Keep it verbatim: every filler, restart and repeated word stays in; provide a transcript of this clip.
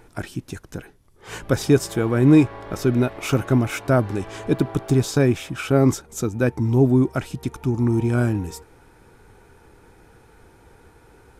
архитекторы. Последствия войны, особенно широкомасштабной, это потрясающий шанс создать новую архитектурную реальность.